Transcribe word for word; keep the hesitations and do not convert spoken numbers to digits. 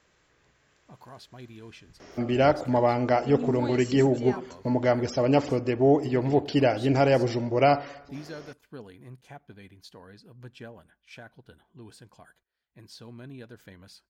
mbira ku mabanga yo kurongora igihugu mu mugambwe Sabanyafrodebu iyo mvukira y'intara ya Bujumbura. These are the thrilling and captivating stories of Magellan, Shackleton, Lewis and Clark, and so many other famous